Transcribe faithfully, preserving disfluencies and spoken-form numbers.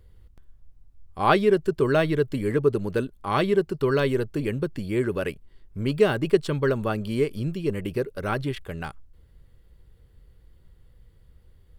ஆயிரத்து தொள்ளாயிரத்து எழுபது முதல் ஆயிரத்து தொள்ளாயிரத்து எண்பத்து ஏழு வரை மிக அதிகச் சம்பளம் வாங்கிய இந்திய நடிகர் ராஜேஷ் கண்ணா.